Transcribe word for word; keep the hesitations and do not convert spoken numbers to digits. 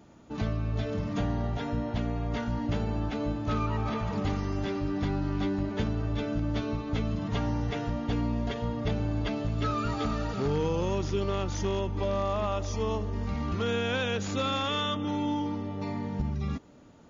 Πώς να σωπάσω μέσα μου